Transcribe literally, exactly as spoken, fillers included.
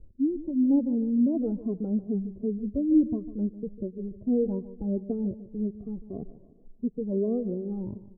You shall never, never have my hand till you bring me back my sister who was carried off by a giant to his castle, which is a long way off.